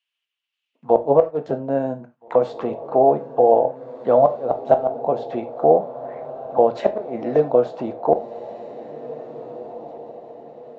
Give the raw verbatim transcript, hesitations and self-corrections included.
뭐 음악을 듣는 걸 수도 있고, 뭐 영화를 감상하는 걸 수도 있고, 뭐 책을 읽는 걸 수도 있고,